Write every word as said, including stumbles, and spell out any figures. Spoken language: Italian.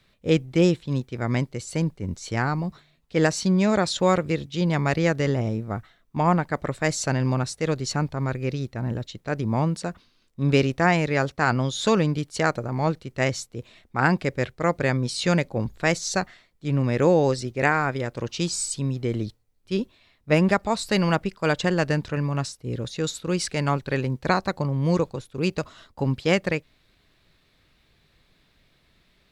e definitivamente sentenziamo che la signora Suor Virginia Maria de Leyva, monaca professa nel monastero di Santa Margherita nella città di Monza, in verità e in realtà non solo indiziata da molti testi, ma anche per propria ammissione confessa di numerosi, gravi, atrocissimi delitti, venga posta in una piccola cella dentro il monastero, si ostruisca inoltre l'entrata con un muro costruito con pietre